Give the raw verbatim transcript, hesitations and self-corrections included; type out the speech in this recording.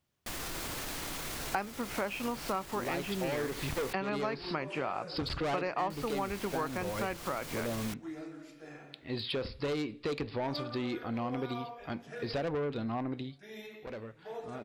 I'm a professional software like engineer, and I like my job, Subscribe but I also wanted to work on side projects. But, um, it's just they take advantage of the anonymity, uh, is that a word, anonymity? Whatever. Uh,